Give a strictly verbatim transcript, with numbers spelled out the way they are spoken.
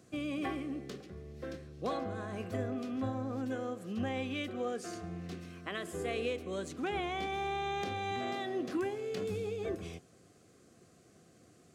One like the month of May it was, and I say it was grand, grand.